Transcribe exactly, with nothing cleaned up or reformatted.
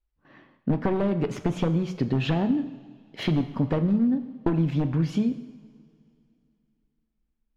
Mes collègues spécialistes de Jeanne, Philippe Contamine, Olivier Bouzy,